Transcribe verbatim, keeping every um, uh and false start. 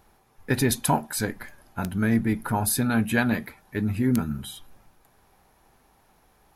It is toxic and may be carcinogenic in humans.